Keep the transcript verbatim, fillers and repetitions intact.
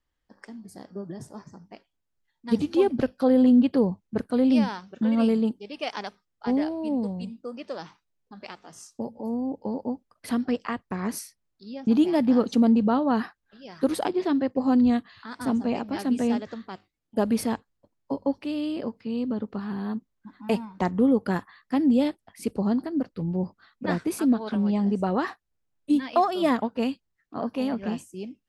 kan bisa dua belas lah sampai. Nah, jadi dia berkeliling gitu, berkeliling. Iya, berkeliling. Mengeliling. Jadi kayak ada ada oh. pintu-pintu gitulah sampai atas. Oh, oh, oh, oh. Sampai atas. Iya. Jadi nggak di cuma di bawah. Iya. Terus aja sampai pohonnya, uh-uh, sampai, sampai apa? Sampai bisa ada tempat. Nggak bisa. Oh, oke, okay, oke, okay, baru paham. Uh-huh. Eh, tar dulu Kak. Kan dia si pohon kan bertumbuh. Berarti nah, si makam yang di bawah. Nah, oh itu. Iya, oke. Okay. Oh, oke, oke. Okay.